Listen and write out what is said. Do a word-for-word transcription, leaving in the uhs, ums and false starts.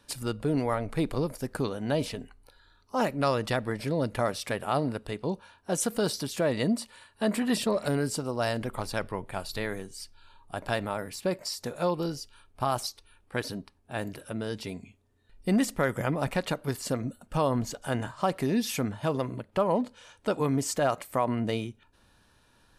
of the Boon Wurrung people of the Kulin Nation. I acknowledge Aboriginal and Torres Strait Islander people as the first Australians and traditional owners of the land across our broadcast areas. I pay my respects to elders, past, present and emerging. In this program I catch up with some poems and haikus from Helen Macdonald that were missed out from the